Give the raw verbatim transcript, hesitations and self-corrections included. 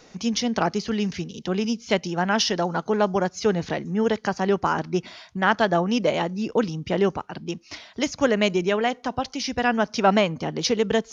incentrati sull'infinito. L'iniziativa nasce da una collaborazione fra il M I U R e Casa Leopardi, nata da un'idea di Olimpia Leopardi. Le scuole medie di Auletta parteciperanno attivamente alle celebrazioni